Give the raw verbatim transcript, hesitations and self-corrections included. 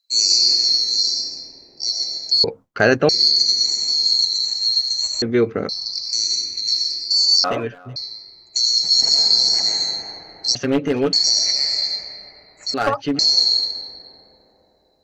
O cara é tão... Viu pra... Também tem outro... Lá, tive...